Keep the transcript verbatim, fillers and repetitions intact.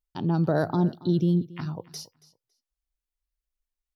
number on eating out.